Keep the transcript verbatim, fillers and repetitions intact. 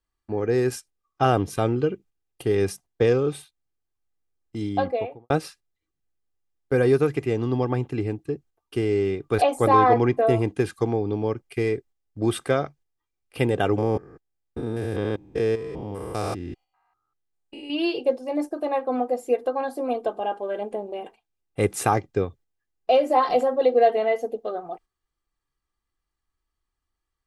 Humor es Adam Sandler, que es pedos y Ok, poco más. Pero hay otros que tienen un humor más inteligente, que pues cuando digo humor exacto. inteligente es como un humor que busca generar humor. Eh, Y que tú tienes que tener como que cierto conocimiento para poder entender. exacto. Esa, esa película tiene ese tipo de humor.